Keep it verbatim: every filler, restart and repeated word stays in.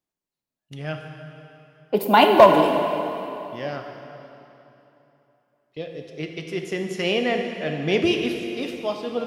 Yeah. It's mind-boggling. Yeah. Yeah, it's it, it's it's insane, and and maybe if if possible